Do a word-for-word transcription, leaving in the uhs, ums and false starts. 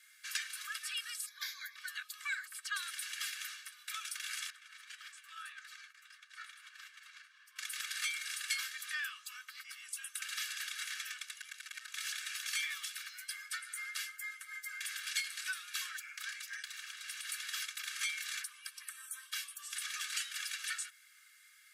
Blue team has scored for the first time.